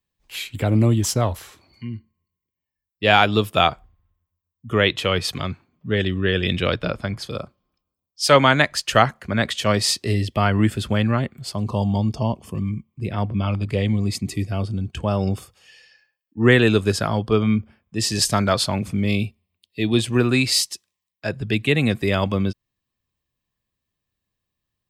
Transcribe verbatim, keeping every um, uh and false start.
You got to know yourself. Yeah, I love that. Great choice, man. Really, really enjoyed that. Thanks for that. So my next track, my next choice is by Rufus Wainwright, a song called Montauk from the album Out of the Game, released in two thousand twelve. Really love this album. This is a standout song for me. It was released at the beginning of the album as